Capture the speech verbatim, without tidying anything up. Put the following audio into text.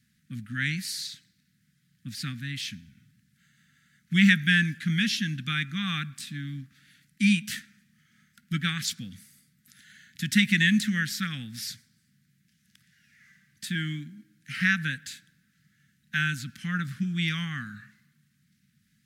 of grace, of salvation. We have been commissioned by God to eat the gospel, to take it into ourselves, to have it as a part of who we are,